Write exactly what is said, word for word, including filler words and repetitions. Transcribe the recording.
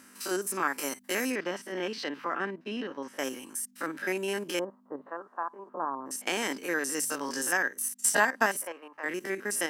Foods Market. They're your destination for unbeatable savings, from premium gifts to toe-topping flowers and irresistible desserts. Start by saving thirty-three percent